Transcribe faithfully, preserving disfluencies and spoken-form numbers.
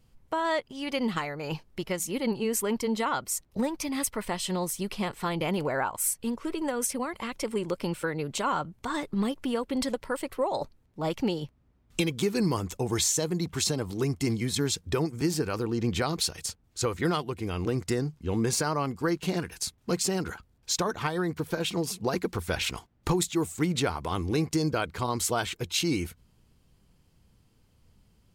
But you didn't hire me because you didn't use LinkedIn Jobs. LinkedIn has professionals you can't find anywhere else, including those who aren't actively looking for a new job, but might be open to the perfect role, like me. In a given month, over seventy percent of LinkedIn users don't visit other leading job sites. So if you're not looking on LinkedIn, you'll miss out on great candidates, like Sandra. Start hiring professionals like a professional. Post your free job on linkedin dot com slash achieve